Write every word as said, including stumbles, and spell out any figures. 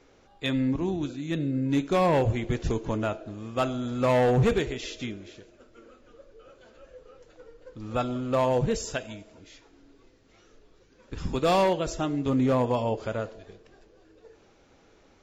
امروز یه نگاهی به تو کند والله بهشتی میشه، والله سعید میشه. به خدا قسم دنیا و آخرت بده.